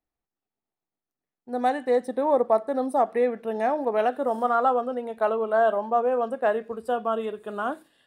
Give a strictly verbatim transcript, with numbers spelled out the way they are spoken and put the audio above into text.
இந்த மாரி தேய்ச்சுட்டு ஒரு பத்து நிமிஷம் அப்படியே விட்டுருங்க. உங்க விளக்கு ரொம்ப நாளா வந்து நீங்க கழுவல, ரொம்பவே வந்து கரி புடிச்ச மாரி இருக்குன்னா,